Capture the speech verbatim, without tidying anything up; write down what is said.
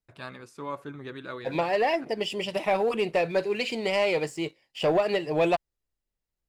يعني بس هو فيلم جميل قوي طب يعني. ما لا انت مش مش هتحرقهولي، انت ما تقوليش النهايه بس. شوقنا ال- ولا